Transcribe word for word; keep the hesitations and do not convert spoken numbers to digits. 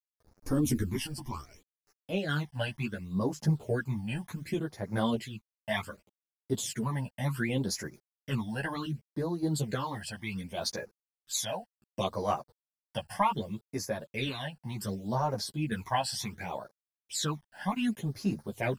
Terms and conditions apply. A I might be the most important new computer technology ever. It's storming every industry, and literally billions of dollars are being invested. So, buckle up. The problem is that A I needs a lot of speed and processing power. So, how do you compete without